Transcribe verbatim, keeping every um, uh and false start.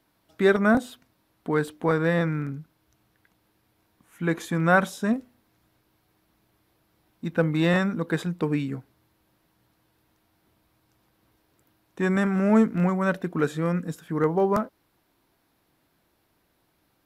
piernas pues pueden flexionarse y también lo que es el tobillo. Tiene muy muy buena articulación esta figura boba.